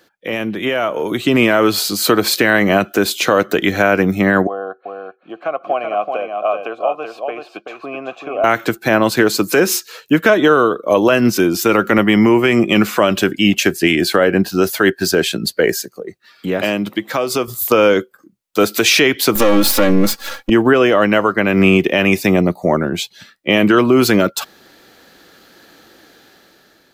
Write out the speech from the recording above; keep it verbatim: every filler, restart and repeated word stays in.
And yeah, Heaney, I was sort of staring at this chart that you had in here where, where you're kind of pointing, kind of out, pointing that, out that uh, there's uh, all this there's space, all this space between, between the two active panels here. So this, you've got your uh, lenses that are going to be moving in front of each of these, right, into the three positions, basically. Yes. And because of the The, the shapes of those things, you really are never going to need anything in the corners. And you're losing a ton